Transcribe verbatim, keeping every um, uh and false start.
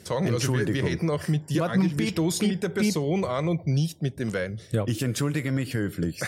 sagen. Also wir, wir hätten auch mit dir angestoßen mit der Person an und nicht mit dem Wein. Ja. Ich entschuldige mich höflichst.